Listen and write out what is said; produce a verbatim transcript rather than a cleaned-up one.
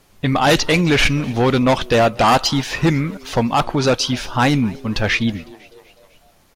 Im Altenglischen wurde noch der Dativ "him" vom Akkusativ "hein" unterschieden.